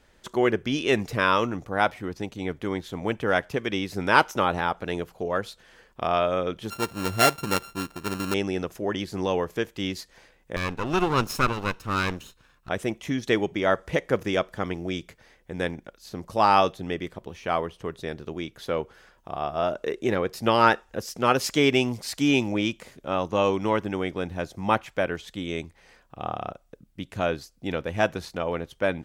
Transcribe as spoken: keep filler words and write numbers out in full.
going to be in town, and perhaps you were thinking of doing some winter activities, and that's not happening, of course. Uh, just looking ahead to next week, we're going to be mainly in the forties and lower fifties, and a little unsettled at times. I think Tuesday will be our pick of the upcoming week, and then some clouds and maybe a couple of showers towards the end of the week. So, uh, you know, it's not it's not a skating, skiing week, although northern New England has much better skiing uh, because, you know, they had the snow, and it's been